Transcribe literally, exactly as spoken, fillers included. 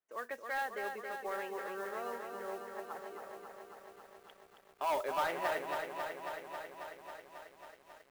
The orchestra, they will be performing Ringo no Takashi. Oh, if I had...